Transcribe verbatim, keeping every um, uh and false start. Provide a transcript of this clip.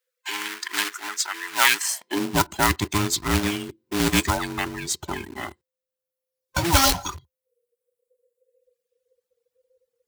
and influence on your life, and what part of those early, easygoing memories play in that.